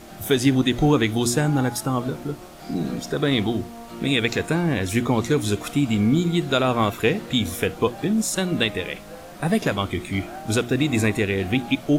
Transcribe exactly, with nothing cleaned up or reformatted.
Vous faisiez vos dépôts avec vos scènes dans la petite enveloppe, là. Mmh, c'était bien beau. Mais avec le temps, ce vieux compte-là vous a coûté des milliers de dollars en frais, puis vous faites pas une scène d'intérêt. Avec la banque Q, vous obtenez des intérêts élevés et